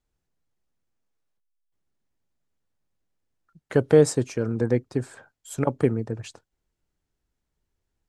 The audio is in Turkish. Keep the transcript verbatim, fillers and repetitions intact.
Köpeği seçiyorum. Dedektif Snoopy mi demiştim.